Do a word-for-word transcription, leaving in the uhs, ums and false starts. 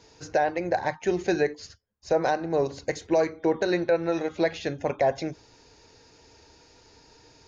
Understanding the actual physics, some animals exploit total internal reflection for catching.